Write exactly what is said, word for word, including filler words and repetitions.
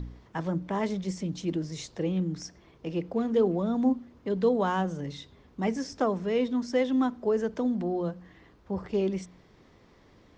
A vantagem de sentir os extremos é que quando eu amo, eu dou asas, mas isso talvez não seja uma coisa tão boa, porque eles